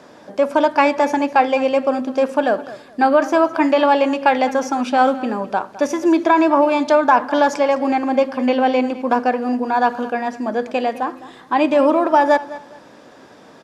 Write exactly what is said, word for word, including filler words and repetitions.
ते फलक काही तासांनी काढले गेले, परंतु ते फलक नगरसेवक खंडेलवालेंनी काढल्याचा संशय आरोपी नव्हता. तसेच मित्र आणि भाऊ यांच्यावर दाखल असलेल्या गुन्ह्यांमध्ये खंडेलवाले यांनी पुढाकार घेऊन गुन्हा दाखल करण्यास मदत केल्याचा आणि देहू रोड बाजार